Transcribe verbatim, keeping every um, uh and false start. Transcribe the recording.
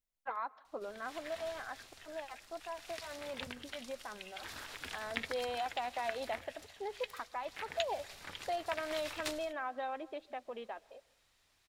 রাত হলো, না হলে আসলে এতটাকে আমি এদিক দিকে যেতাম না। আহ, যে একা একা এই রাস্তাটা তো শুনেছি ফাঁকাই থাকে, তো এই কারণে এখান দিয়ে না যাওয়ারই চেষ্টা করি রাতে।